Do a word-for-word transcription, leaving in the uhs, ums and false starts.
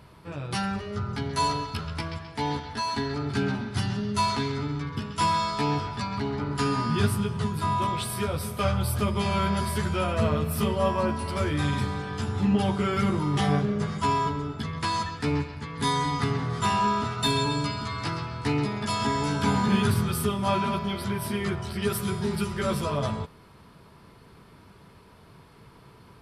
Если будет дождь, я останусь с тобой навсегда, целовать твои мокрые руки. Если самолет не взлетит, если будет гроза,